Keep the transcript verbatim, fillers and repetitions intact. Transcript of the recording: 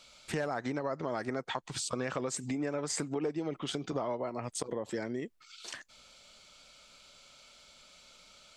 فيها العجينه، بعد ما العجينه تتحط في الصينيه خلاص اديني انا بس البوله دي، مالكوش انت دعوه بقى، انا هتصرف يعني.